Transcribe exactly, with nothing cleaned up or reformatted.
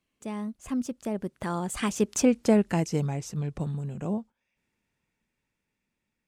장 삼십 절부터 사십칠 절까지의 말씀을 본문으로